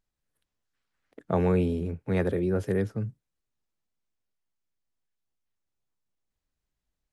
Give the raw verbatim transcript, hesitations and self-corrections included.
O muy, muy atrevido a hacer eso.